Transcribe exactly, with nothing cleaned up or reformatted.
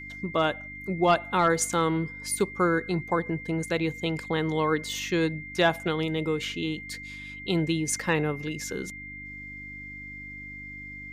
but what are some super important things that you think landlords should definitely negotiate in these kind of leases?